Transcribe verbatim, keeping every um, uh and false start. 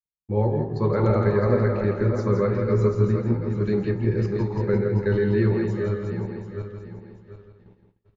Morgen soll eine Ariane-Rakete zwei weitere Satelliten für den G P S-Konkurrenten Galileo installieren.